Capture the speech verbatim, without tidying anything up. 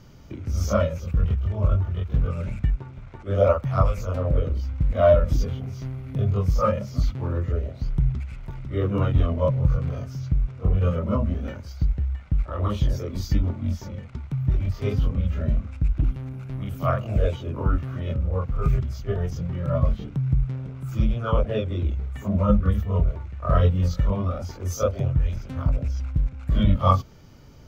The science of predictable unpredictability. We let our palates and our whims guide our decisions, and build science to support our dreams. We have no idea what will come next, but we know there will be a next. Our wish is that you see what we see, that you taste what we dream. We defy convention in order to create a more perfect experience in meteorology. Fleeting though it may be, for one brief moment, our ideas coalesce and something amazing happens. Could it be possible?